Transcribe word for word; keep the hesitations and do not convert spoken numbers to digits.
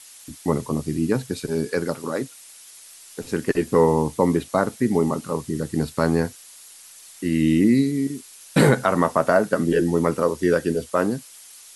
bueno, conocidillas, que es Edgar Wright. Es el que hizo Zombies Party, muy mal traducida aquí en España. Y Arma Fatal, también muy mal traducida aquí en España.